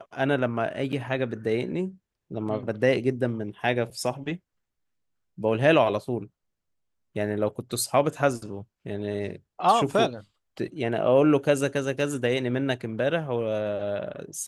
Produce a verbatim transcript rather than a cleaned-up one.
انا لما اي حاجه بتضايقني، لما مم. بتضايق جدا من حاجه في صاحبي، بقولها له على طول. يعني لو كنتوا صحاب اتحاسبوا يعني. اه تشوفوا. فعلا. ت- يعني اقول له كذا كذا كذا ضايقني منك امبارح، و